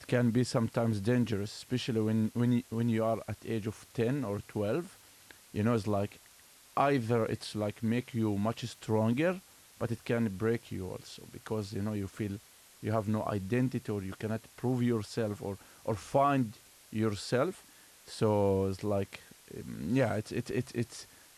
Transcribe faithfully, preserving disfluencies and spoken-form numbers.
can be sometimes dangerous, especially when when you, when you are at age of ten or twelve. You know, it's like either it's like make you much stronger, but it can break you also, because you know you feel you have no identity, or you cannot prove yourself, or or find yourself. So it's like um, yeah, it's it's it's it's